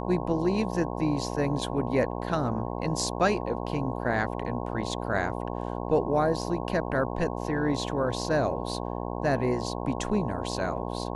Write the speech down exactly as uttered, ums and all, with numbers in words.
We believe that these things would yet come, in spite of kingcraft and priestcraft, but wisely kept our pet theories to ourselves, that is, between ourselves.